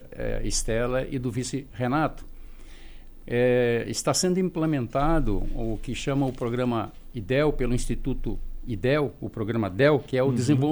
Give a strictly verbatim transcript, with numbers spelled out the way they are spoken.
é, Estela e do vice Renato, é, está sendo implementado o que chama o programa I D E L, pelo Instituto I D E L, o programa D E L, que é o uhum. desenvolvimento